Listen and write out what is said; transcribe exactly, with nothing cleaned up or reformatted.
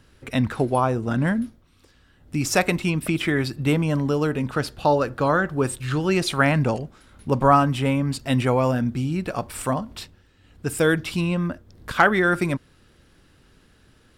and Kawhi Leonard. The second team features Damian Lillard and Chris Paul at guard, with Julius Randle, LeBron James, and Joel Embiid up front. The third team, Kyrie Irving and